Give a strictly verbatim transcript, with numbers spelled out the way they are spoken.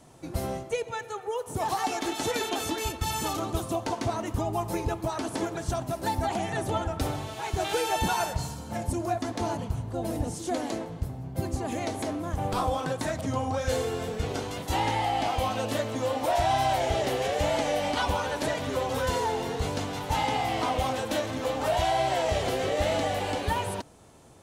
Deep at the roots, the higher the tree must be. So don't talk about it, go and read about it. Scream and shout, let the haters wanna make them read about it. And to everybody going astray, put your hands in mine. I wanna take you away. Hey. I wanna take you away. I wanna take you away. Hey. I wanna take you away. Let's